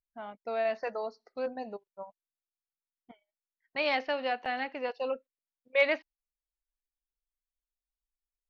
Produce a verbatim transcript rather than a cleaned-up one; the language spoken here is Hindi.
हाँ, तो ऐसे दोस्त फिर मैं दूर हूँ। हम्म, नहीं ऐसा हो जाता है ना कि जैसे चलो मेरे